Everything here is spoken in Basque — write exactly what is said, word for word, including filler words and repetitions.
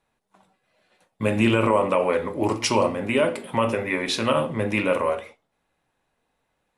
Mendilerroan dagoen Urtsua mendiak ematen dio izena mendilerroari.